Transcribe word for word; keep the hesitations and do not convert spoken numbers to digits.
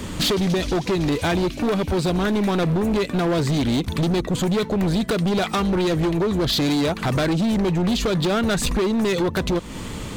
Sheribe Okende aliyekuwa hapo zamani mwanabunge na waziri limekusudia kumzika bila amri ya viongozi wa sheria. Habari hii imejulishwa jana siku ya nne wakati wa